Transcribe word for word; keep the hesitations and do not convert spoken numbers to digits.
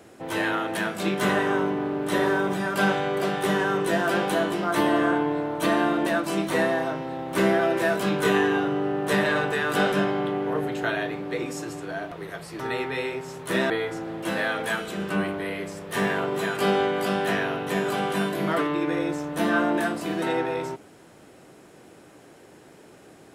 Down, down, see down, down, down, up, down, down, up, down, come on down, down, down, see down, down, down, see down, down, down, up. Or if we tried adding basses to that, we'd have Susan A bass, down, bass, down, down, Susan A bass, down, down, down, down, down, D Mark D bass, down, down, Susan A bass.